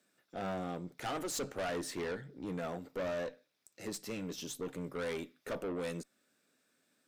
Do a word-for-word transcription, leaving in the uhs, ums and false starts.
Um, kind of a surprise here, you know, but his team is just looking great. Couple wins.